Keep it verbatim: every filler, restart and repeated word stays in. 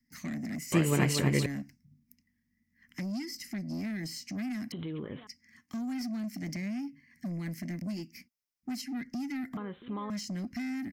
color that I see when I started up. I used for years straight out to-do list, always one for the day and one for the week, which were either on a smallish notepad